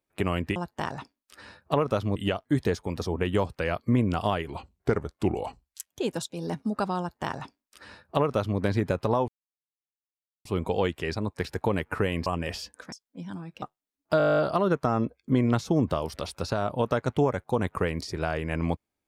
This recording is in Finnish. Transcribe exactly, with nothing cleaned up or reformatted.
markkinointi. Olla täällä. Aloitetaan mun ja yhteiskuntasuhdejohtaja Minna Ailo. Tervetuloa. Kiitos Ville, mukava olla täällä. Aloitetaan muuten siitä, että lausuinko oikein, sanotteko te Konecranes Runners? Ihan oikein. Öö, aloitetaan Minna sun taustasta. Sä oot aika tuore Konecranesiläinen, mutta